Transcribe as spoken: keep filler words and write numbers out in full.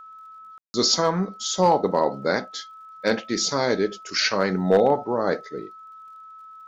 The sun thought about that and decided to shine more brightly.